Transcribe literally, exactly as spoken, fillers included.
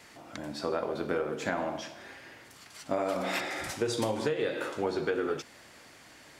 And so that was a bit of a challenge. Uh, this mosaic was a bit of a